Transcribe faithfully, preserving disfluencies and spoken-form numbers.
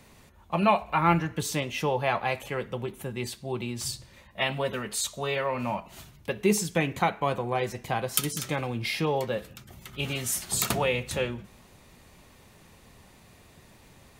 I'm not one hundred percent sure how accurate the width of this wood is and whether it's square or not. But this has been cut by the laser cutter, so this is going to ensure that it is square too.